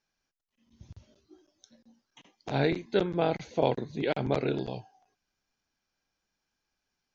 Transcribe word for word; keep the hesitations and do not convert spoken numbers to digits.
Ai dyma'r ffordd i Amarillo?